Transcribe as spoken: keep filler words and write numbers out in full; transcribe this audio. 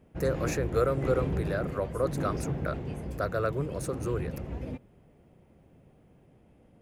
तें अशें गरम गरम पिल्यार रोकडोच घाम सुट्टा, ताका लागून असो जोर येता.